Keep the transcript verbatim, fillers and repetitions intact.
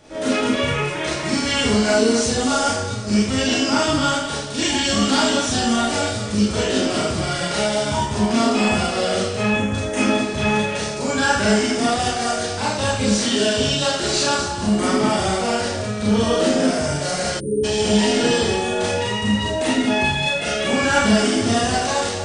Hivi unalosema ni kweli mama, hivi unalosema ni kweli mama. Mama unadai talaka hata kisia ila kisha mama. Unadai talaka